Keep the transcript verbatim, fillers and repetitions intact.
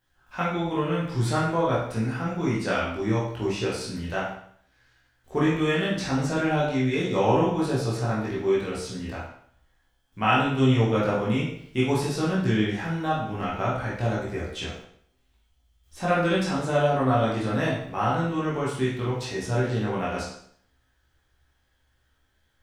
한국으로는 부산과 같은 항구이자 무역 도시였습니다. 고린도에는 장사를 하기 위해 여러 곳에서 사람들이 모여들었습니다. 많은 돈이 오가다 보니 이곳에서는 늘 향락 문화가 발달하게 되었죠. 사람들은 장사를 하러 나가기 전에 많은 돈을 벌 수 있도록 제사를 지내고 나갔습니다.